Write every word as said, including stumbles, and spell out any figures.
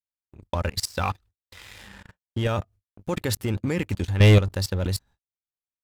parissa. Ja podcastin merkityshän ei ole tässä välissä